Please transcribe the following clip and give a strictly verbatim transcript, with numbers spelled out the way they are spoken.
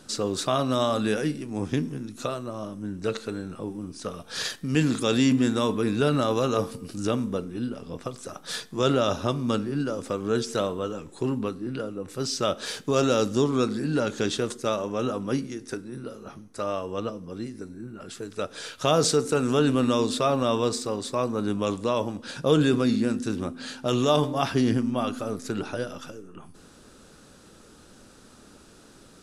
سوسانا لأي مهم كان من ذكر أو أنثى من قريب أو بعيد لنا ولا ذنبا إلا غفرته ولا هما إلا فرجته ولا كربا إلا نفسته ولا ضرا إلا كشفته ولا ميتا إلا رحمته ولا مريضا إلا شفيته خاصة ولمن أوصانا واستوصانا لمرضاهم أو لمن ينتظم اللهم أحيهم ما كانت الحياة خير لهم.